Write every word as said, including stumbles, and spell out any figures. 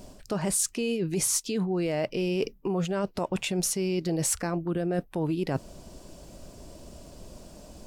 to hezky vystihuje i možná to, o čem si dneska budeme povídat.